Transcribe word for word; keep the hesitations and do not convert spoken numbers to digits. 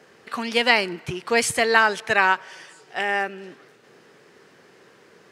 con gli eventi. Questa è l'altra ehm,